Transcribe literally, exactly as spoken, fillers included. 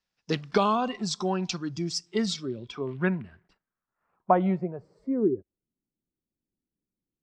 that God is going to reduce Israel to a remnant by using Assyria